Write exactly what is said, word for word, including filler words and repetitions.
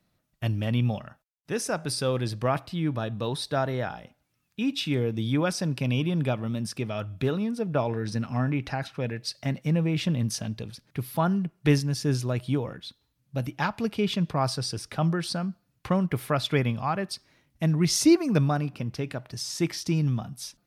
and many more. This episode is brought to you by Boast dot A I. Each year, the U S and Canadian governments give out billions of dollars in R and D tax credits and innovation incentives to fund businesses like yours. But the application process is cumbersome, prone to frustrating audits, and receiving the money can take up to sixteen months.